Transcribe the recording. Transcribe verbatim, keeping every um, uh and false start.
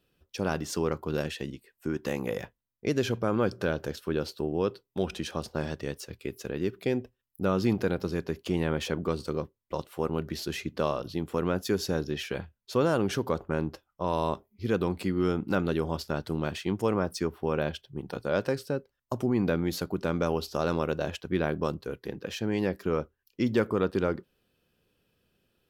családi szórakozás egyik fő tengelye. Édesapám nagy teletext fogyasztó volt, most is használja heti egyszer-kétszer egyébként, de az internet azért egy kényelmesebb, gazdagabb platformot biztosít az információszerzésre. Szóval nálunk sokat ment, a híradón kívül nem nagyon használtunk más információforrást, mint a teletextet. Apu minden műszak után behozta a lemaradást a világban történt eseményekről, így gyakorlatilag